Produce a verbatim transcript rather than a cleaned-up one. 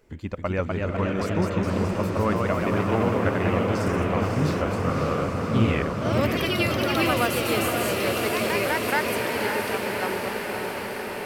какие-то полезные прикольные штуки, построить прям передумку, как ее сейчас. Нет. Вот какие у вас есть такие практики?